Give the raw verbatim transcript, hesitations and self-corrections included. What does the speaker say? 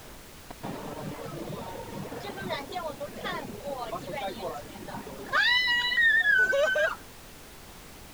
这个软件我都看过，基本以前的。